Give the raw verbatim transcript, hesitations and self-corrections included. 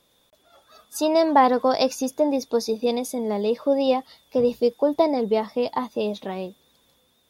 Sin embargo, existen disposiciones en la ley judía que dificultan el viaje hacia Israel.